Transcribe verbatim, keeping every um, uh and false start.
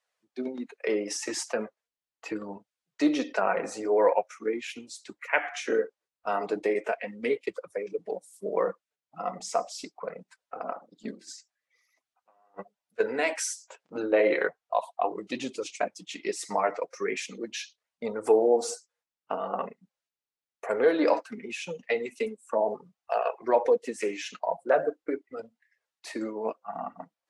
do need a system to digitize your operations, to capture um, the data and make it available for um, subsequent uh, use. Uh, the next layer of our digital strategy is smart operation, which involves um, primarily automation, anything from uh, robotization of lab equipment to uh,